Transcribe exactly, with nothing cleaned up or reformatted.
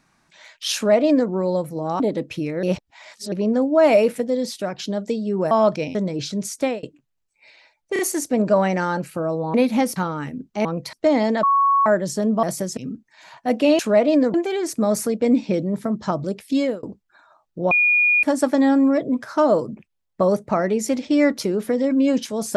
Shredding the rule of law, it appears, is paving the way for the destruction of the U S ballgame, the nation state. This has been going on for a long it has time and been a partisan game, a game shredding the rule that has mostly been hidden from public view. Why? Because of an unwritten code both parties adhere to for their mutual